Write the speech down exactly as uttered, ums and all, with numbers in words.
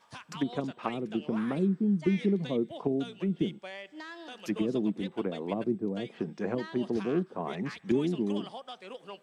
to become part of this amazing vision of hope called Vision. Together we can put our love into action to help people of all kinds build or